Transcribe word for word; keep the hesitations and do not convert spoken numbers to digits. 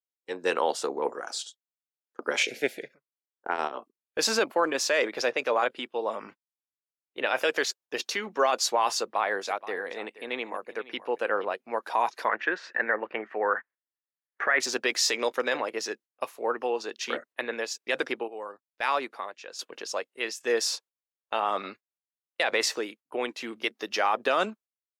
and then also well-dressed progression. um, this is important to say because I think a lot of people, um, you know, I feel like there's there's two broad swaths of buyers out there in, in any market. There are people that are like more cost conscious and they're looking for price is a big signal for them. Like, is it affordable? Is it cheap? Right. And then there's the other people who are value conscious, which is like, is this, um, yeah, basically going to get the job done?